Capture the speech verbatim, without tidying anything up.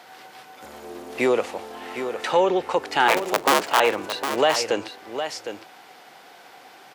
Beautiful. Beautiful. Total cook time for both items, less than, less than